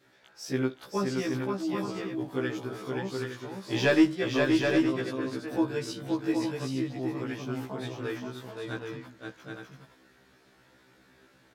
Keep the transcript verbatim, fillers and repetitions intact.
C'est le troisième au Collège de France. Et j'allais dire, j'allais j'allais dire de progressivité au Collège de France.